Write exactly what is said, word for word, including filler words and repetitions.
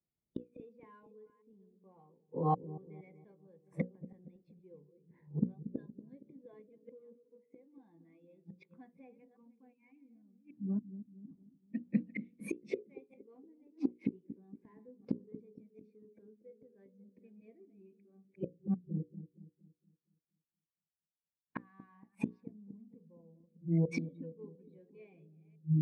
que seja algo assim, igual o The Last of Us, que tá passando na H B O. Lançando um episódio por, por semana, e a gente consegue acompanhar junto. Se tivesse igual no Netflix, lançado tudo, eu já tinha assistido todos os episódios no primeiro dia que lancei. Ah, assiste, é muito bom. Você jogou videogame?